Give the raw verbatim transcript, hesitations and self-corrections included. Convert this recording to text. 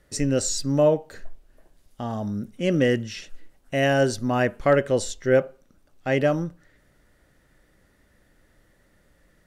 Using the smoke um, image as my particle strip item.